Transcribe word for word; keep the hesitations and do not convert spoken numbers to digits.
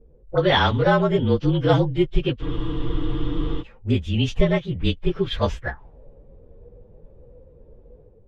তবে আমরা আমাদের নতুন গ্রাহকদের থেকে যে জিনিসটা নাকি দেখতে খুব সস্তা,